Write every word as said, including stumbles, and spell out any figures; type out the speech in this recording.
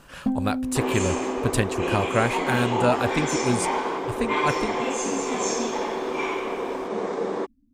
on that particular potential car crash, and uh, I think it was, I think, I think.